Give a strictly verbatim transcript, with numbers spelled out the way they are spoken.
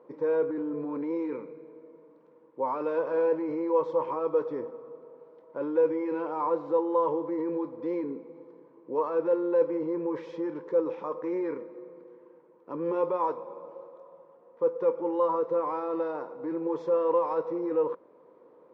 الكتاب المنير وعلى آله وصحابته الذين أعز الله بهم الدين وأذل بهم الشرك الحقير. أما بعد، فاتقوا الله تعالى بالمسارعة إلى الخير